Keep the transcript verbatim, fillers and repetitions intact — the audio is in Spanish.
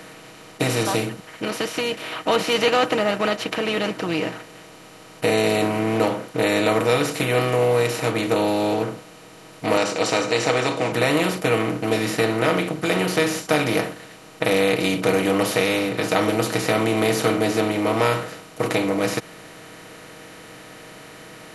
Sí, sí, No, sí. no sé si, o si has llegado a tener alguna chica libre en tu vida. Eh, no, eh, la verdad es que yo no he sabido más, o sea, he sabido cumpleaños, pero me dicen, ah, mi cumpleaños es tal día. Eh, y, pero yo no sé, es- a menos que sea mi mes o el mes de mi mamá, porque mi mamá es